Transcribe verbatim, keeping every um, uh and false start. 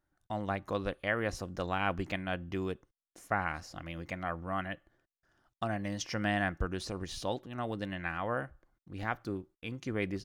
unlike other areas of the lab, we cannot do it fast. I mean, we cannot run it on an instrument and produce a result, you know, within an hour. We have to incubate this